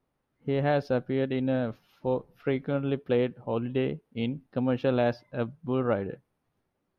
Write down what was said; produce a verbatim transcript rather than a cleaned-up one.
He has appeared in a frequently played Holiday Inn commercial as a bull rider.